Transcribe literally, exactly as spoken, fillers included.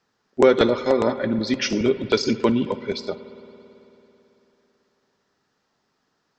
Guadalajara eine Musikschule und das Sinfonieorchester.